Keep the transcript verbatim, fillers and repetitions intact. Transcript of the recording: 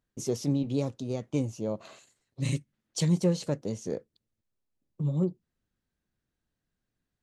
ですよ。炭火焼きでやってんですよ。めっちゃめちゃ美味しかったです。もうほん